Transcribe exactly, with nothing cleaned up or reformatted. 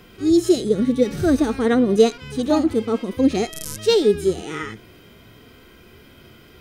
一线影视剧的特效化妆总监，其中就包括封神。这一届呀。